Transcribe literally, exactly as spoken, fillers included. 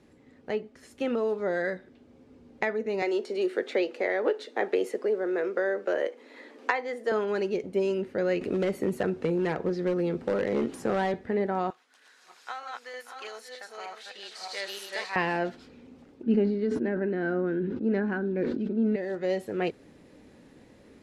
like skim over everything I need to do for trach care, which I basically remember, but I just don't want to get dinged for like missing something that was really important. So I printed off all of the skills check-off sheets just to have, because you just never know, and you know how ner you can be nervous and might